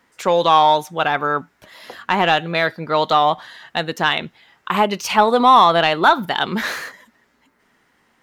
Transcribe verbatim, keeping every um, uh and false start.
troll dolls, whatever. I had an American Girl doll at the time. I had to tell them all that I love them.